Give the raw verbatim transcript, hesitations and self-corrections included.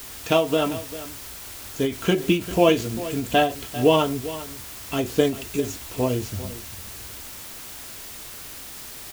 tell them they could be poisoned. In fact, one, I think, is poisoned.